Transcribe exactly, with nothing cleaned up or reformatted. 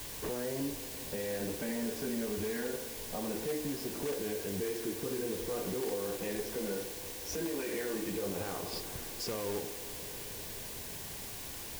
frame and the fan is sitting over there. I'm going to take this equipment and basically put it in the front door, and it's going to simulate air leakage on the house. So